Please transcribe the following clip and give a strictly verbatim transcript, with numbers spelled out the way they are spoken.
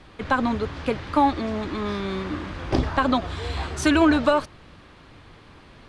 Pardon, de quel camp on, on... Pardon, selon le bord.